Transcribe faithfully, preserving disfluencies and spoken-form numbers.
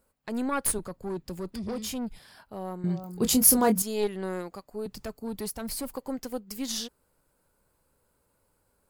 анимацию какую-то, вот mm-hmm. очень, эм, mm-hmm. очень самодельную, какую-то такую, то есть там все в каком-то вот движении.